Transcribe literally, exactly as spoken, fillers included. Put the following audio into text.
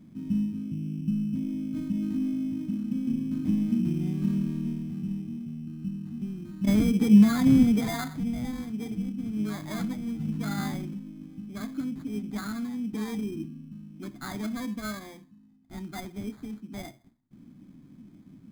Hey, good morning, good afternoon, good evening, wherever you reside. Welcome to Down and Dirty with Idaho Bird and Vivacious Bit.